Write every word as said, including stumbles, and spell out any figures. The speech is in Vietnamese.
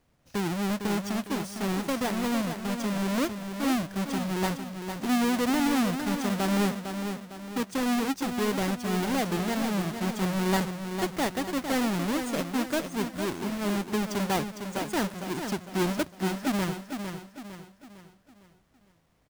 từ hướng tới chính phủ số giai đoạn hai nghìn không trăm hai mươi mốt đến hai nghìn không trăm hai mươi lăm, định hướng đến năm hai nghìn không trăm ba mươi. Một trong những chỉ tiêu đáng chú ý là đến năm hai nghìn không trăm hai mươi lăm, tất cả các cơ quan nhà nước sẽ cung cấp dịch vụ hai mươi bốn trên bảy, sẵn sàng phục vụ trực tuyến bất cứ khi nào.